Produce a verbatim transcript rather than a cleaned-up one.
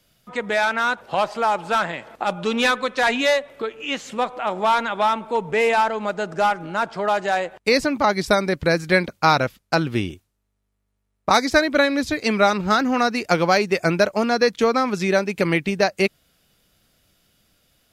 के बयानात हौसला अफजा हैं। अब दुनिया को चाहिए कि इस वक्त अफगान अवाम को बेयारो मददगार न छोड़ा जाए। ਇਹ ਸਨ ਪਾਕਿਸਤਾਨ ਦੇ president Arif Alvi. Pakistani prime minister Imran Khan ਹੋਣਾ ਦੀ ਅਗਵਾਈ ਦੇ ਅੰਦਰ ਉਹਨਾਂ ਦੇ ਚੌਦਾਂ ਵਜ਼ੀਰਾਂ ਦੀ ਕਮੇਟੀ ਦਾ ਇੱਕ